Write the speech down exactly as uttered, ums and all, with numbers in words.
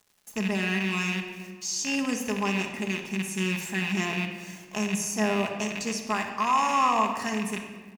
the barren one. She was the one that couldn't conceive for him. And so it just brought all kinds of